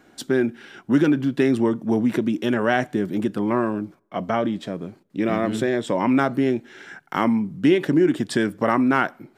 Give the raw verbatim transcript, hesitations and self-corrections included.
spend, we're going to do things where, where we could be interactive and get to learn about each other. You know mm-hmm. what I'm saying? So I'm not being, I'm being communicative, but I'm not